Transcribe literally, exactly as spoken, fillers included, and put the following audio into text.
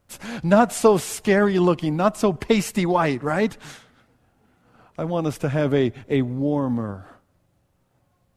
Not so scary looking, not so pasty white, right? I want us to have a, a warmer